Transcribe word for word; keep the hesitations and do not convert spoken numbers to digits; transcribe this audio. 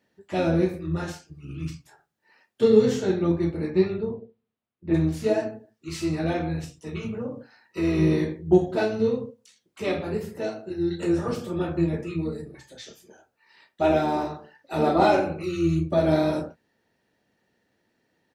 cada vez más nihilista. Todo eso es lo que pretendo denunciar y señalar en este libro, eh, buscando que aparezca el, el rostro más negativo de nuestra sociedad, para alabar y para